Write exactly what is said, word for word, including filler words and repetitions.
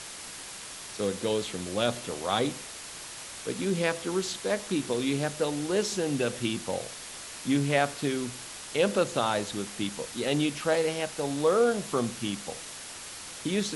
So it goes from left to right. But you have to respect people. You have to listen to people. You have to empathize with people. And you try to have to learn from people. He used to